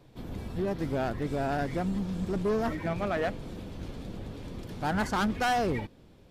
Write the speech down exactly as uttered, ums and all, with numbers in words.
Iya, tiga tiga jam lebih lah. Tiga jam lah ya. Karena santai.